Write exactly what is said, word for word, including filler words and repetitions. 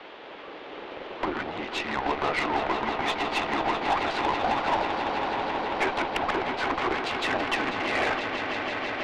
Пожните его на жопу, выпустите его на свободу. Этот тупец отвратительный тюрьме.